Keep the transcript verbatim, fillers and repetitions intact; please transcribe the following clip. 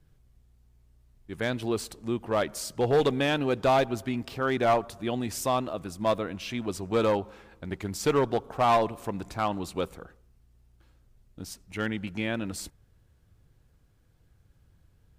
The evangelist Luke writes, "Behold, a man who had died was being carried out, the only son of his mother, and she was a widow, and a considerable crowd from the town was with her." This journey began in a